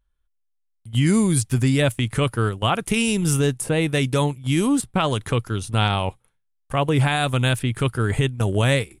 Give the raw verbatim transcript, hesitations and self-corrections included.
used the Effie cooker. A lot of teams that say they don't use pellet cookers now probably have an Effie cooker hidden away.